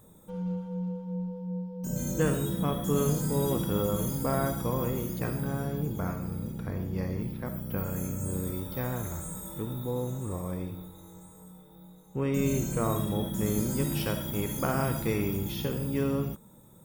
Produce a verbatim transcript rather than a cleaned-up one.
Nhân pháp tướng vô thượng, ba cõi chẳng ai bằng. Thầy dạy khắp trời, người cha lập chúng bốn loài. Quy tròn một niệm, dứt sạch nghiệp ba kỳ sơn dương.